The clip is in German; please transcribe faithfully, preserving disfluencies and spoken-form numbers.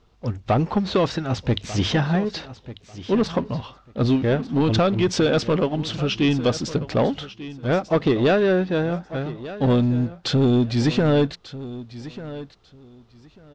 Und wann kommst du auf den Aspekt Sicherheit? Oh, das kommt noch. Also ja? momentan geht es ja erstmal darum zu verstehen, was ist denn Cloud? Ja, okay, ja, ja, ja, ja. ja. Und äh, die Sicherheit, die Sicherheit, die Sicherheit.